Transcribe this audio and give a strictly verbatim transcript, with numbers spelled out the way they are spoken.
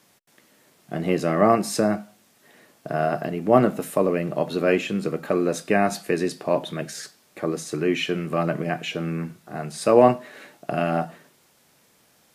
And here's our answer. Uh, any one of the following observations of a colourless gas fizzes, pops, makes colourless solution, violent reaction, and so on. Uh,